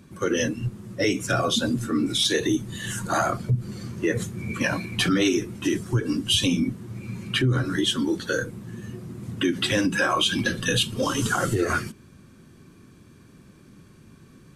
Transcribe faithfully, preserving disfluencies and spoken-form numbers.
put in eight thousand from the city. Uh, if, you know, to me, it, it wouldn't seem too unreasonable to do ten thousand at this point. I've yeah.